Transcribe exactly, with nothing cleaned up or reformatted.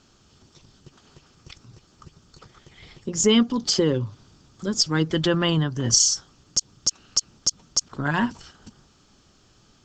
Example two. Let's write the domain of this graph.